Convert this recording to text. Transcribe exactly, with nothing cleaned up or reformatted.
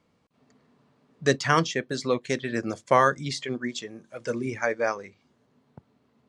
The township is located in the far eastern region of the Lehigh Valley.